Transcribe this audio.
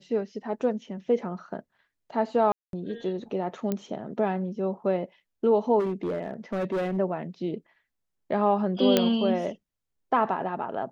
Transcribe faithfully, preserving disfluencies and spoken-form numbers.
绪游戏它赚钱非常狠，它需要你一直给它充钱，不然你就会落后于别人，成为别人的玩具。然后很多人会大把大把的